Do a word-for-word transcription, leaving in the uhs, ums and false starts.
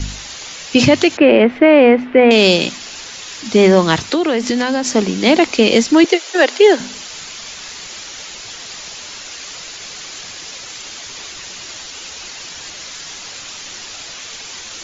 Fíjate que ese es de, de Don Arturo, es de una gasolinera que es muy divertido.